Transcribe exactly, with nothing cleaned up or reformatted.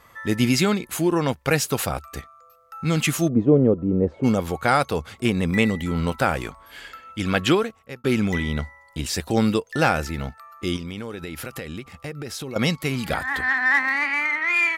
Le divisioni furono presto fatte. Non ci fu bisogno di nessun avvocato e nemmeno di un notaio. Il maggiore ebbe il mulino, il secondo l'asino e il minore dei fratelli ebbe solamente il gatto.